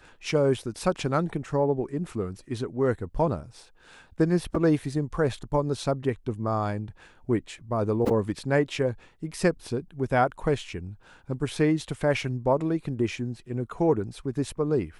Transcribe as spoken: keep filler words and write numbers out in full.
shows that such an uncontrollable influence is at work upon us, then this belief is impressed upon the subjective mind, which, by the law of its nature, accepts it without question, and proceeds to fashion bodily conditions in accordance with this belief.